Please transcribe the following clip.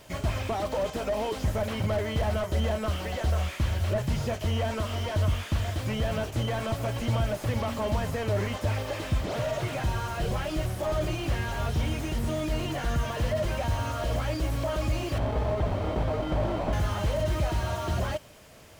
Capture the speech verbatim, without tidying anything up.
But I gotta tell the whole truth, I need my Rihanna, Rihanna, Rihanna, Latisha, Kiana, Kiana, Diana, Tiana, Fatima, Nasimba, come on, senorita. Lady God, wine it for me now, give it to me now, my lady God, wine it for me now.